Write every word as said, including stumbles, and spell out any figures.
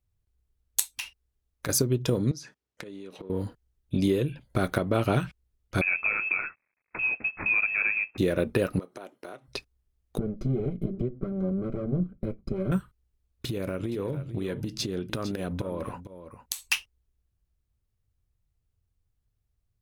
Kasubi Toms ka yiko lyel pa kabaka pyeraadek mapatpat kun tye idit pa ngom maromo hektar pyeraryo wiya abicel tone aboro.